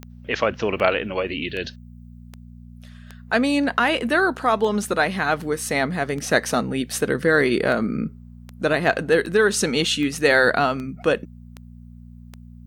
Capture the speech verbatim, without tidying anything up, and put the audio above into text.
if I'd thought about it in the way that you did. I mean, I there are problems that I have with Sam having sex on Leaps that are very, um, that I have, there, there are some issues there, um, but